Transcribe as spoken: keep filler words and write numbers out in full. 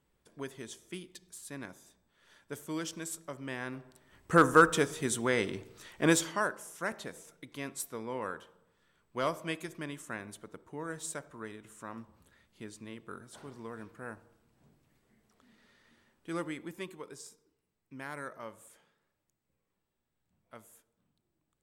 with his feet sinneth. The foolishness of man perverteth his way, and his heart fretteth against the Lord. Wealth maketh many friends, but the poor is separated from his neighbor. Let's go to the Lord in prayer. Dear Lord, we, we think about this matter of, of